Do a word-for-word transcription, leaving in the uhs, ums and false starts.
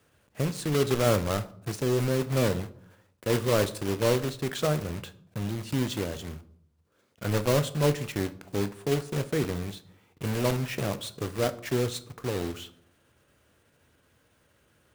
Hence the words of Alma, as they were made known, gave rise to the wildest excitement and enthusiasm, and the vast multitude poured forth their feelings in long shouts of rapturous applause.